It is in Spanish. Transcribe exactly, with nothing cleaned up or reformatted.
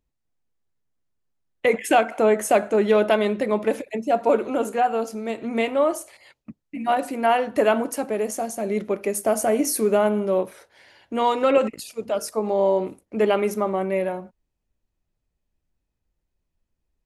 Exacto, exacto. Yo también tengo preferencia por unos grados me- menos. Si no, al final te da mucha pereza salir porque estás ahí sudando. No, no lo disfrutas como de la misma manera.